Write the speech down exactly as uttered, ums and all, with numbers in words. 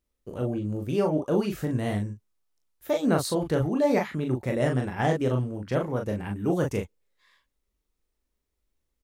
أو المذيع أو الفنان، فإن صوته لا يحمل كلاما عابرا مجردا عن لغته،